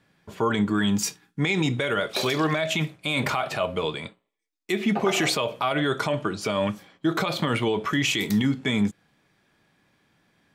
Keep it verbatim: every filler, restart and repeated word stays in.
preferred ingredients made me better at flavor matching and cocktail building. If you push yourself out of your comfort zone, your customers will appreciate new things.